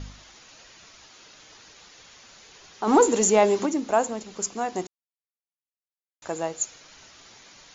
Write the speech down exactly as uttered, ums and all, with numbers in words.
а мы с друзьями будем праздновать выпускной от начала сказать